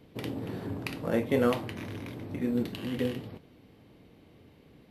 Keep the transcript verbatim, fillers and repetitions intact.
Like, you know, you can, you can